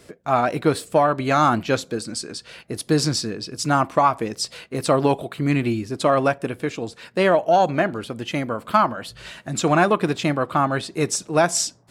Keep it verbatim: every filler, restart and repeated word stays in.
Uh, it goes far beyond just businesses. It's businesses, it's nonprofits, it's our local communities, it's our elected officials. They are all members of the Chamber of Commerce. And so when I look at the Chamber of Commerce, it's less